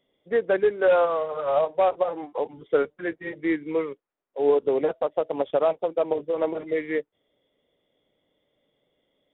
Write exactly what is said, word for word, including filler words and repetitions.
دې دلیل بار بار مسلسل دي د زموږ او د ولایت اساسا مشران هم د موضوع نه مرمیږي